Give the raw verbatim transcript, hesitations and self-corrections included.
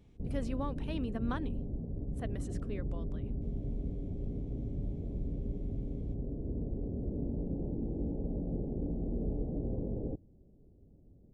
Because you won't pay me the money, said Missus Clear boldly.